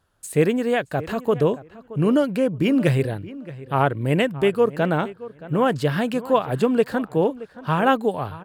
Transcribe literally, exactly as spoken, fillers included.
ᱥᱮᱹᱨᱮᱹᱧ ᱨᱮᱭᱟᱜ ᱠᱟᱛᱷᱟ ᱠᱚᱫᱚ ᱱᱩᱱᱟᱹᱜ ᱜᱮ ᱵᱤᱱ ᱜᱟᱹᱦᱤᱨᱟᱱ ᱟᱨ ᱢᱮᱱᱮᱫ ᱵᱮᱜᱚᱨ ᱠᱟᱱᱟ, ᱱᱚᱶᱟ ᱡᱟᱦᱟᱸᱭ ᱜᱮᱠᱚ ᱟᱸᱡᱚᱢ ᱞᱮᱠᱷᱟᱱ ᱠᱚ ᱦᱟᱦᱟᱲᱟᱜᱚᱜᱼᱟ ᱾